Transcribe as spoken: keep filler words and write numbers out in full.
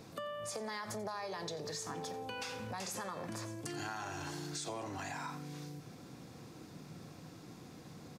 Senin hayatın daha eğlencelidir sanki. Bence sen anlat. Ha, sorma ya.